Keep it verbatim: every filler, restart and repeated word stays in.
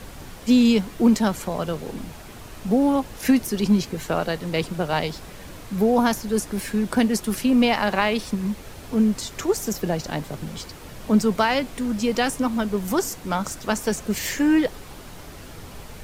die Unterforderung. Wo fühlst du dich nicht gefördert, in welchem Bereich? Wo hast du das Gefühl, könntest du viel mehr erreichen und tust es vielleicht einfach nicht? Und sobald du dir das nochmal bewusst machst, was das Gefühl